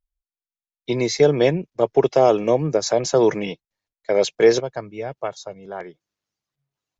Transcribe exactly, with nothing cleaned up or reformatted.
Inicialment va portar el nom de Sant Sadurní, que després va canviar per Sant Hilari.